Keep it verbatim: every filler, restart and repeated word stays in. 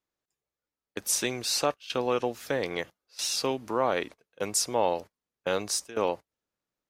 It seems such a little thing, so bright and small and still.